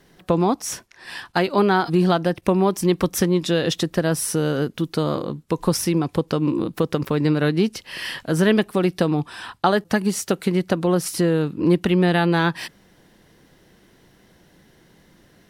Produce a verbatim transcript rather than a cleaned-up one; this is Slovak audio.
pomoc. Aj ona vyhľadať pomoc, nepodceniť, že ešte teraz túto pokosím a potom, potom pôjdem rodiť. Zrejme kvôli tomu. Ale takisto, keď je tá bolesť neprimeraná,